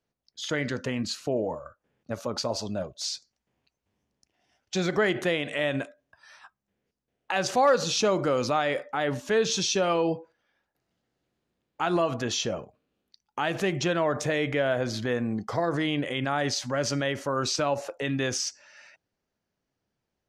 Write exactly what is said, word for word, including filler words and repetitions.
Stranger Things four, Netflix also notes. Which is a great thing. And as far as the show goes, I, I finished the show. I love this show. I think Jenna Ortega has been carving a nice resume for herself in this